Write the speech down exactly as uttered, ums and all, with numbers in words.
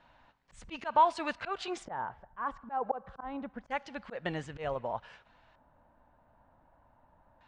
Speak up also with coaching staff. Ask about what kind of protective equipment is available.